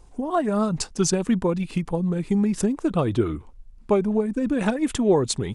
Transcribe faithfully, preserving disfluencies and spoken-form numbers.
Why, Aunt, does everybody keep on making me think that I do? By the way they behave towards me.